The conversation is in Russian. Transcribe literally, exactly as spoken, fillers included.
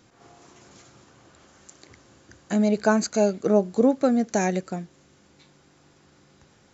американская рок группа metallica